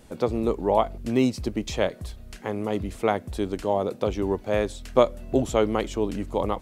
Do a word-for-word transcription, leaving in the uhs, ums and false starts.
that doesn't look right needs to be checked and maybe flagged to the guy that does your repairs, but also make sure that you've got an up